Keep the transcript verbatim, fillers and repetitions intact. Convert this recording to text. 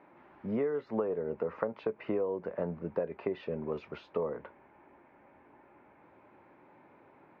Years later, their friendship healed and the dedication was restored.